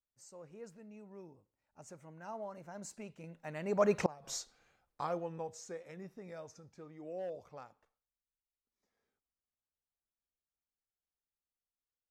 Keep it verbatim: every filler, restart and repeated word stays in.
So here's the new rule. I said, from now on, if I'm speaking and anybody claps, I will not say anything else until you all clap.